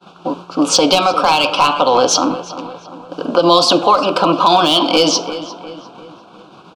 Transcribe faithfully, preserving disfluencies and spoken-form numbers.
let's say, democratic capitalism, the most important component is